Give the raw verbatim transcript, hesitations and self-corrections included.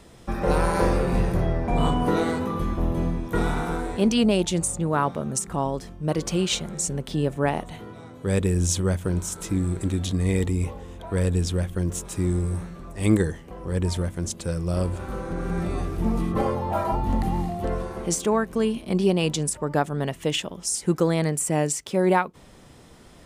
Indian Agent's new album is called Meditations in the Key of Red. Red is reference to indigeneity. Red is reference to anger. Red is reference to love. Historically, Indian agents were government officials who Gillannon says carried out